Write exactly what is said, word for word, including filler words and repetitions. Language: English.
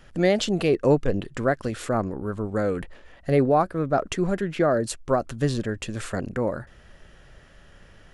The mansion gate opened directly from River Road, and a walk of about two hundred yards brought the visitor to the front door.